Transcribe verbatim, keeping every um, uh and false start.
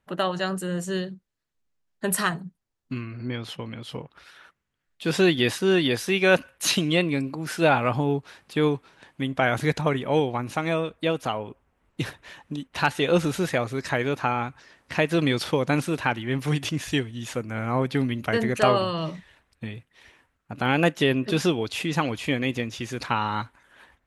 不到，这样真的是很惨。嗯，没有错，没有错。就是也是也是一个经验跟故事啊，然后就明白了这个道理哦。晚上要要找你，他写二十四小时开着它，开着没有错，但是它里面不一定是有医生的，然后就明白这真个道理。的，对啊，当然那间就是我去上我去的那间，其实它